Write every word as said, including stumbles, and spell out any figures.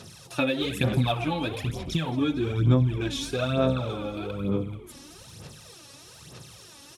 travailler et faire ton argent, on va te critiquer en mode euh, non mais lâche ça. Euh...